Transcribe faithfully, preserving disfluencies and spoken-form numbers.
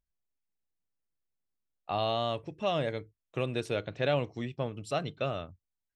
아, 쿠팡 약간 그런 데서 약간 대량으로 구입하면 좀 싸니까.